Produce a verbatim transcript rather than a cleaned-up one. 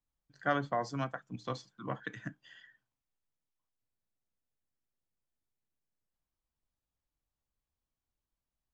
اتكعبت في عاصمة تحت مستوى سطح البحر.